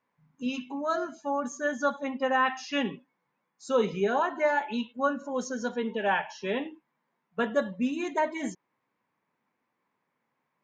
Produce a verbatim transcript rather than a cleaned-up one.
equal forces of interaction. So here there are equal forces of interaction, but the B that is